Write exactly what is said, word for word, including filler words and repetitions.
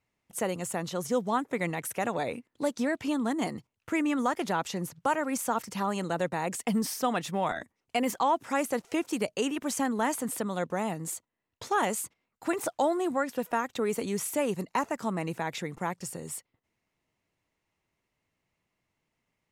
Set-setting essentials you'll want for your next getaway, like European linen, premium luggage options, buttery soft Italian leather bags, and so much more. And is all priced at fifty to eighty percent less than similar brands. Plus, Quince only works with factories that use safe and ethical manufacturing practices.